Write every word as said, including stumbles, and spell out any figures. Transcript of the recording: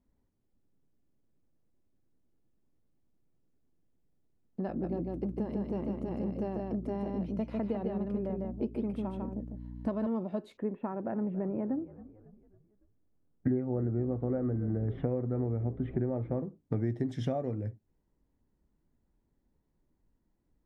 لا بجد، انت انت انت انت انت محتاج حد يعلمك اللعبة. ايه كريم شعر ده؟ طب انا ما بحطش كريم شعر بقى، انا مش بني ادم. ليه هو اللي بيبقى طالع من الشاور ده ما بيحطش كريم على شعره؟ ما بيتنش شعره ولا ايه؟